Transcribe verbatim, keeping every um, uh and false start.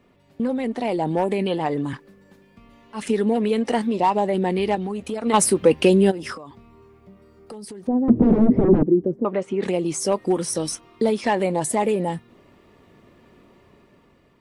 No me entra el amor en el alma, afirmó mientras miraba de manera muy tierna a su pequeño hijo. Consultada por Ángel Brito sobre si realizó cursos, la hija de Nazarena